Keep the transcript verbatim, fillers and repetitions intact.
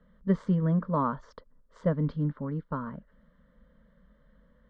The Sea Link Lost, seventeen forty-five.